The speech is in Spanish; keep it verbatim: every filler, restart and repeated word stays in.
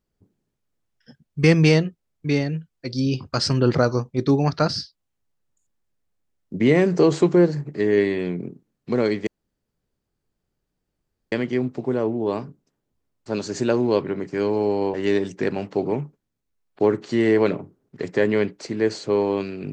Bien, bien, bien, aquí pasando el rato. ¿Y tú cómo estás? Bien, todo súper. Eh, bueno, hoy día me quedó un poco la duda, o sea, no sé si la duda, pero me quedó ayer el tema un poco, porque, bueno, este año en Chile son